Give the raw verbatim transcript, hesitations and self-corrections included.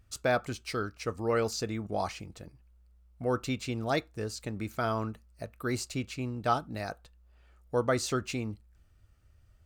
Baptist Church of Royal City, Washington. More teaching like this can be found at grace teaching dot net or by searching